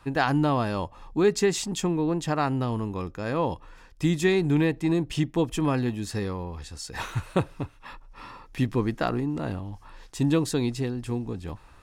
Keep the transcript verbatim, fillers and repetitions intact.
근데 안 나와요. 왜 제 신청곡은 잘 안 나오는 걸까요? 디제이 눈에 띄는 비법 좀 알려주세요 하셨어요. 비법이 따로 있나요? 진정성이 제일 좋은 거죠.